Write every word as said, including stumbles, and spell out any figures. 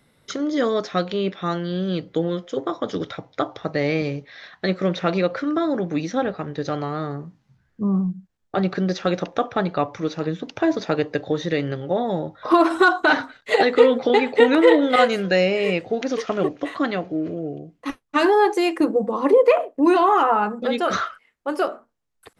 심지어 자기 방이 너무 좁아가지고 답답하대. 아니, 그럼 자기가 큰 방으로 뭐 이사를 가면 되잖아. 응. 아니, 근데 자기 답답하니까 앞으로 자기는 소파에서 자겠대, 거실에 있는 거. 아니, 그럼 거기 공용 공간인데, 거기서 자면 어떡하냐고. 당연하지. 그 뭐 말이 돼? 뭐야. 그러니까, 완전, 완전.